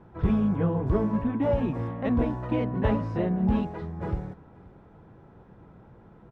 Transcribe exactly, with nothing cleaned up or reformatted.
Clean your room today and make it nice and neat.